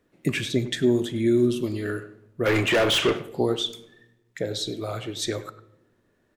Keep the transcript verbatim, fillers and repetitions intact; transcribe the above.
interesting tool to use when you're writing JavaScript, of course, because it allows you to see how